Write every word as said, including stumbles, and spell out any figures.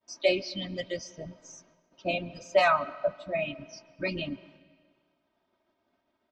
station in the distance came the sound of trains ringing.